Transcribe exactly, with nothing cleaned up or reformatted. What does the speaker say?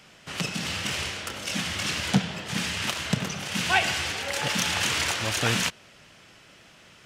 Fight! Well played.